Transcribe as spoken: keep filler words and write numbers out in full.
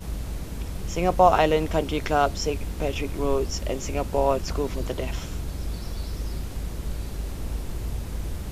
Singapore Island Country Club, Saint Patrick's Road and Singapore School for the Deaf.